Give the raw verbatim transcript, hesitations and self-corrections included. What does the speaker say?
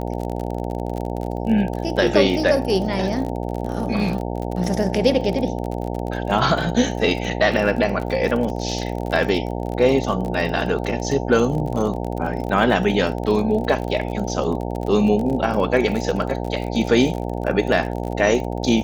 Ừ. Cái, Tại cái, vì cái, cái câu chuyện này á ờ, ừ. ờ, thôi, thôi, kể tiếp đi kể tiếp đi đó thì đang đang đang mạch kể đúng không? Tại vì cái phần này là được các sếp lớn hơn và nói là bây giờ tôi muốn cắt giảm nhân sự, tôi muốn à, hồi cắt giảm nhân sự mà cắt giảm chi phí. Phải biết là cái chi